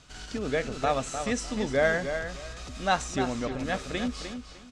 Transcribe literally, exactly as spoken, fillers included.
Que lugar que eu tava? Sexto lugar. Nasceu uma minhoca na minha frente.